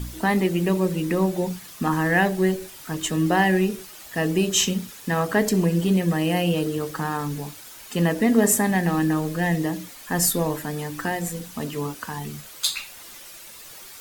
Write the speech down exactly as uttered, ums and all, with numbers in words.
vipande vidogo vidogo, maharagwe, kachumbari, kabichi na wakati mwingine mayai yaliyokaangwa. Kinapendwa sana na Wanauganda, haswa wafanyakazi wa jua kali.